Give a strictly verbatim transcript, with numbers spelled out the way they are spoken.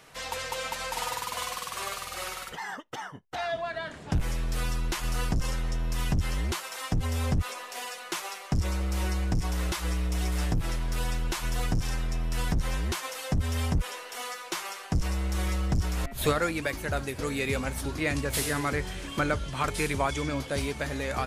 सो यारो ये back side आप देख रहे हो, ये रही हमारी स्कूटी एंड जैसे कि हमारे मतलब भारतीय रिवाजों में होता है, ये पहले